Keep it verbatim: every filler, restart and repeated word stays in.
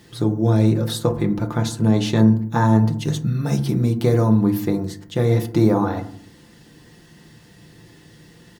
It's a way of stopping procrastination and just making me get on with things. J F D I.